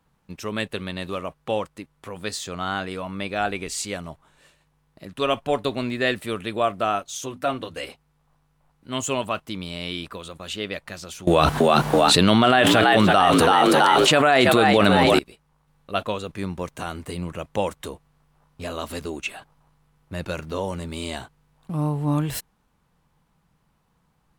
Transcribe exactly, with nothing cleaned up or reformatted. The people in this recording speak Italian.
intromettermi nei tuoi rapporti professionali o amicali che siano. Il tuo rapporto con Di Delfio riguarda soltanto te. Non sono fatti miei cosa facevi a casa sua. Se non me l'hai raccontato, ci avrai i tuoi buoni motivi. La cosa più importante in un rapporto è la fiducia. Me perdoni, Mia. Oh, Wolf.